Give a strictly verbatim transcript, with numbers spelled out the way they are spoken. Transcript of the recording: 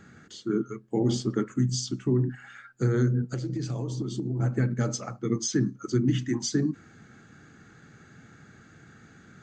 Posts oder Tweets zu tun. Also diese Ausdruckssuchung hat ja einen ganz anderen Sinn. Also nicht den Sinn,